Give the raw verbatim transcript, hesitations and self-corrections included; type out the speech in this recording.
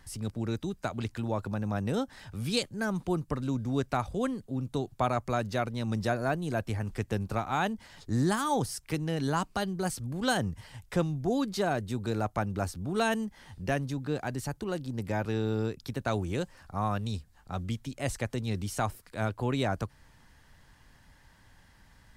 Singapura tu tak boleh keluar ke mana-mana. Vietnam pun perlu dua tahun untuk para pelajarnya menjalani latihan ketenteraan. Laos kena lapan belas bulan. Kemboja juga lapan belas bulan. Dan juga ada satu lagi negara, kita tahu ya, ah, ni B T S katanya di South Korea atau